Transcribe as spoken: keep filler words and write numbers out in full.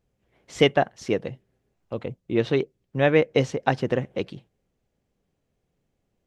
Z siete. Ok. Y yo soy nueve S H tres X.